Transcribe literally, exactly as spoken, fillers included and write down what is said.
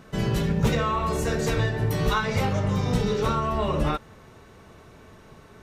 Udělal jsem semen a jako tu řval.